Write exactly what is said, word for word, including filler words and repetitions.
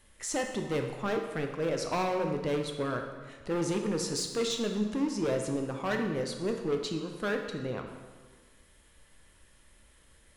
accepted them, quite frankly, as all in the day's work. There was even a suspicion of enthusiasm in the heartiness with which he referred to them.